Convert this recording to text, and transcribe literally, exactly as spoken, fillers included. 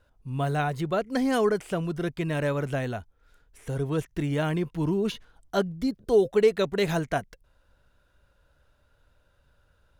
मला अजिबात नाही आवडत समुद्रकिनाऱ्यावर जायला. सर्व स्त्रिया आणि पुरुष अगदी तोकडे कपडे घालतात.